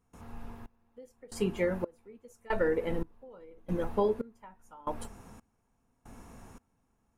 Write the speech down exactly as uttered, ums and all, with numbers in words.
This procedure was rediscovered and employed in the Holden Taxol tool.